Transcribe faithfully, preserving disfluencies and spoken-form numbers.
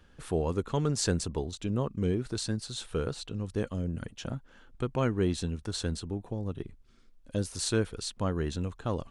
For the common sensibles do not move the senses first and of their own nature, but by reason of the sensible quality, as the surface by reason of colour.